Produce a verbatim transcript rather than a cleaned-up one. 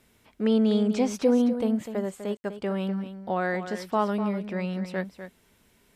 Meaning just doing things for the sake of doing, or just following your dreams, or